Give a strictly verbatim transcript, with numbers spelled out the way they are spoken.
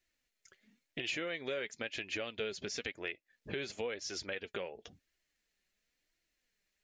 Ensuring lyrics mention John Doe specifically, whose voice is made of gold.